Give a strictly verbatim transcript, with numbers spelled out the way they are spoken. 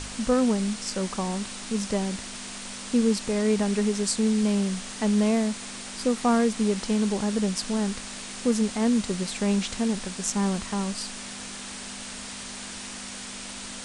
Berwin, so-called, was dead. He was buried under his assumed name, and there, so far as the obtainable evidence went, was an end to the strange tenant of the silent house.